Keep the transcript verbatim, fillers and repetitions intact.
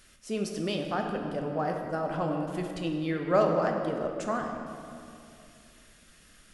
Seems to me if I couldn't get a wife without hoeing a fifteen-year row, I'd give up trying.